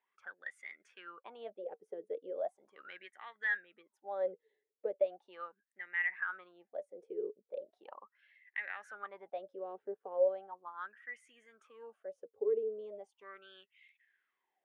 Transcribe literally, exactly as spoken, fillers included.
to listen to any of the episodes that you listen to. Maybe it's all of them, maybe it's one, but thank you. No matter how many you've listened to, thank you. I also wanted to thank you all for following along for season two, for supporting me in this journey.